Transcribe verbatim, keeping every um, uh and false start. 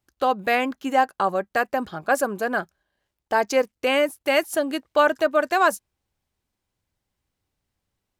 तो बँड कित्याक आवडटा तें म्हाका समजना. ताचेर तेंच तेंच संगीत परतें परतें वाज